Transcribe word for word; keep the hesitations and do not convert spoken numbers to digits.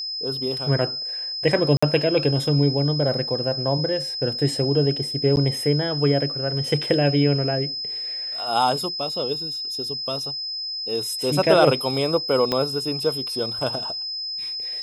Es vieja. Bueno, déjame contarte, Carlos, que no soy muy bueno para recordar nombres, pero estoy seguro de que si veo una escena voy a recordarme si es que la vi o no la vi. Ah, eso pasa a veces, sí, eso pasa. Este, Sí, esa te la Carlos. recomiendo, pero no es de ciencia ficción.